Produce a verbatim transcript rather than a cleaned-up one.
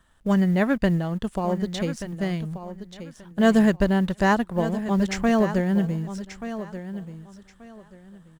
One had never been known to follow the chase in vain. Another had been indefatigable on the trail of their enemies.